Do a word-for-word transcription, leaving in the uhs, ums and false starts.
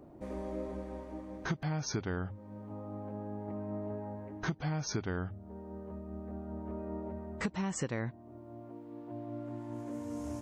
capacitor, capacitor, capacitor.